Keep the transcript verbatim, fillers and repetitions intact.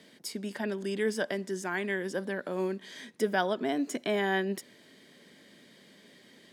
to be kind of leaders and designers of their own development. And